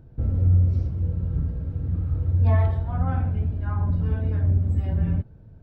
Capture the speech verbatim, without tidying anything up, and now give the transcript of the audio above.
Yeah, tomorrow I'm picking out earlier in the